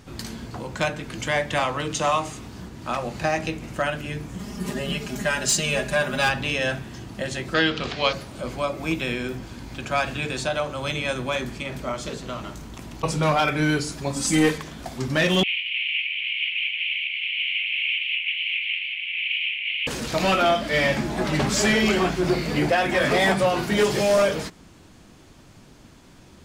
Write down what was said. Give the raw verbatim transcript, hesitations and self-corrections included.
We'll cut the contractile roots off. I will pack it in front of you, and then you can kind of see a kind of an idea as a group of what of what we do to try to do this. I don't know any other way we can't process it on a. Wants to know how to do this, wants to see it. We've made a little. Come on up, and you can see, you've got to get a hands-on feel for it.